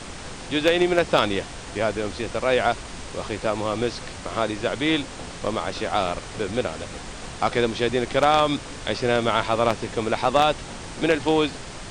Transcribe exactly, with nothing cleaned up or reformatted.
جزئين من الثانية في هذه الأمسية الرائعة وختامها مسك مع هالي زعبيل ومع شعار مناله. هكذا مشاهدينا الكرام عشنا مع حضراتكم لحظات من الفوز